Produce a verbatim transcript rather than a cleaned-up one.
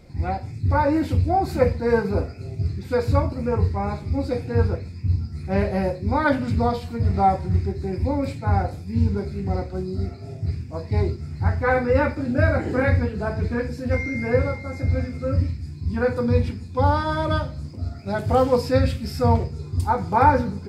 Né? Para isso, com certeza, isso é só o primeiro passo, com certeza, é, é, nós dos nossos candidatos do P T vamos estar vindo aqui em Marapanim, ok? A Carmen é a primeira pré-candidata, eu creio que seja a primeira a estar se apresentando diretamente para, né, para vocês que são a base do